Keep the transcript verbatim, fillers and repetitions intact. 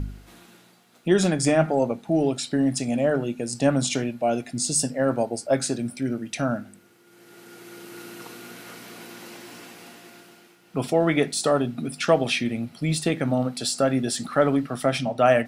Here's an example of a pool experiencing an air leak as demonstrated by the consistent air bubbles exiting through the return. Before we get started with troubleshooting, please take a moment to study this incredibly professional diagram.